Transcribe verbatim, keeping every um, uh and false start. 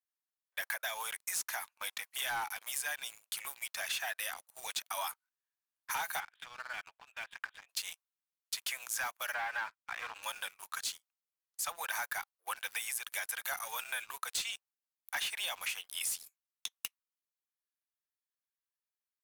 da kadawar iska mai tafiya a mizanin kilomita sha ɗaya a kowace awa. Haka sauran ranakun za su kasance cikin zafin rana a irin wannan lokaci. Saboda haka wanda zai yi zirga-zirga a wannan lokaci a shirya mashan A C.